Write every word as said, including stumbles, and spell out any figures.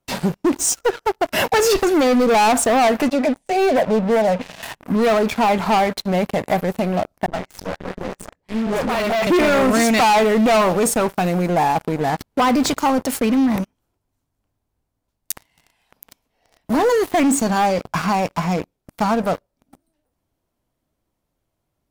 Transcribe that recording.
Which just made me laugh so hard, because you could see that we really, really tried hard to make it everything look nice. Like a huge spider. No, it was so funny. We laughed. We laughed. Why did you call it the Freedom Room? One of the things that I I, I thought about